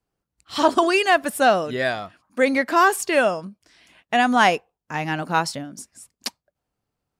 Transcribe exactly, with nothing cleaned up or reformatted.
Halloween episode. Yeah. Bring your costume. And I'm like, I ain't got no costumes.